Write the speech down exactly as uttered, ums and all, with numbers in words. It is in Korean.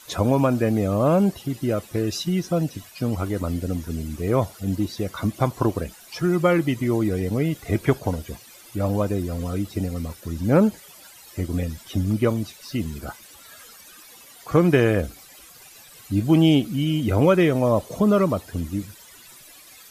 정오만 되면 티비 앞에 시선 집중하게 만드는 분인데요. 엠비씨의 간판 프로그램 출발 비디오 여행의 대표 코너죠. 영화 대 영화의 진행을 맡고 있는 개그맨 김경식 씨입니다. 그런데 이분이 이 영화 대 영화 코너를 맡은 지